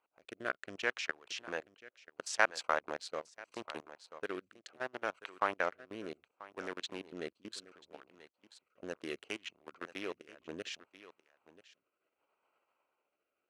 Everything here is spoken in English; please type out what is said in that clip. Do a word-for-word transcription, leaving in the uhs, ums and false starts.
I could not conjecture what she meant, but satisfied myself, thinking that it would be time enough to find out her meaning when there was need to make use of her warning, and that the occasion would reveal the admonition.